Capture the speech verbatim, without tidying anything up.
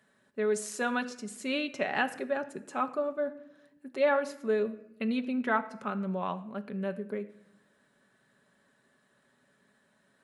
There was so much to see, to ask about, to talk over, that the hours flew, and evening dropped upon them all like another great